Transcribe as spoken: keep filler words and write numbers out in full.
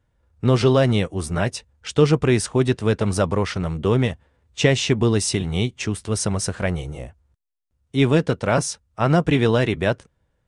Но желание узнать, что же происходит в этом заброшенном доме, чаще было сильней чувства самосохранения. И в этот раз она привела ребят